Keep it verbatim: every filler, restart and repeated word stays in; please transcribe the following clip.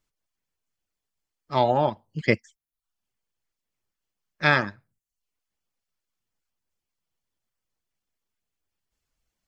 อ๋อโอเคอ่า